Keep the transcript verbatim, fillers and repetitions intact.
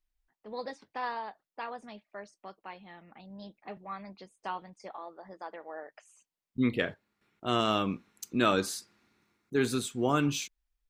Well, this that that was my first book by him. I need I want to just delve into all of his other works. Okay. Um, no, it's there's this one